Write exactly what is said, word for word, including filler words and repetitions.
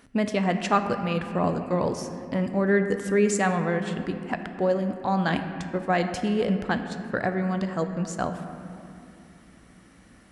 Mitya had chocolate made for all the girls, and ordered that three samovars should be kept boiling all night to provide tea and punch for everyone to help himself.